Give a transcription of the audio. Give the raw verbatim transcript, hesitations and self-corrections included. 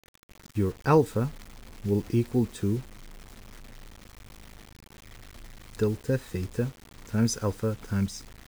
your alpha will equal to delta theta times alpha times